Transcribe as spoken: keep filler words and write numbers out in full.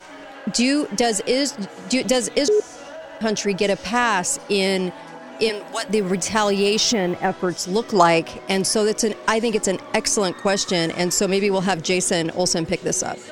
do does is do, does Israel country get a pass in in what the retaliation efforts look like? And so it's an I think it's an excellent question. And so maybe we'll have Jason Olson pick this up.